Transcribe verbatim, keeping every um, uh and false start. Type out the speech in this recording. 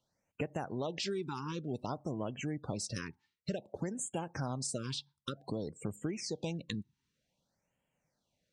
Get that luxury vibe without the luxury price tag. Hit up quince.com slash upgrade for free shipping and